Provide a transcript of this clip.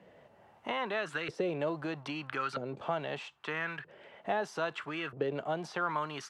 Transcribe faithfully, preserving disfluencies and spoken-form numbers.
And as they say, no good deed goes unpunished, and as such, we have been unceremoniously